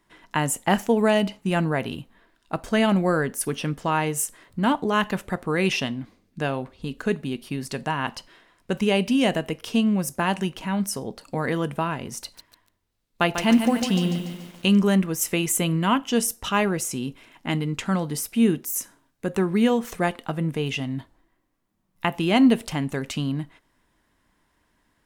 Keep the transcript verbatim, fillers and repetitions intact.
as Ethelred the Unready, a play on words which implies not lack of preparation, though he could be accused of that, but the idea that the king was badly counseled or ill-advised. By ten fourteen, England was facing not just piracy and internal disputes, but the real threat of invasion. At the end of ten thirteen,